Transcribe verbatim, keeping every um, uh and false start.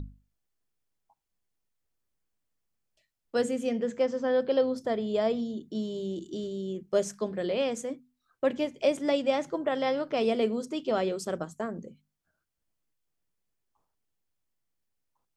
Pues si sientes que eso es algo que le gustaría y, y, y pues cómprale ese, porque es, es- la idea es comprarle algo que a ella le guste y que vaya a usar bastante.